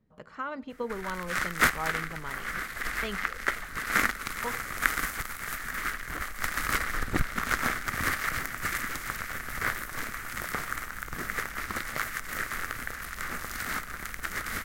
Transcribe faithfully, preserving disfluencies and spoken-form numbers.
The common people would want to listen regarding the money. Thank you. Oh.